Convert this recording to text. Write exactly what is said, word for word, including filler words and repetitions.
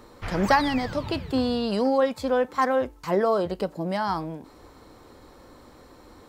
경자년의 토끼띠 유월, 칠월, 팔월 달로 이렇게 보면